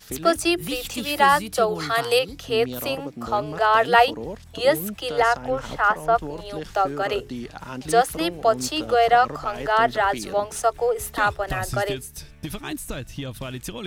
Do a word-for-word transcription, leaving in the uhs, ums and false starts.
त्यसपछि पृथ्वीराज चौहानले खेतसिंह खङ्गारलाई यस किल्लाको शासक नियुक्त गरे, जसले पछि गएर खङ्गार राजवंशको स्थापना गरे।